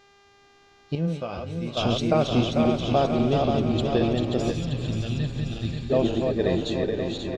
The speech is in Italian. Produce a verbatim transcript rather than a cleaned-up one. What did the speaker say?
Infatti sono stati sviluppati metodi di sperimentazione da ospiti greci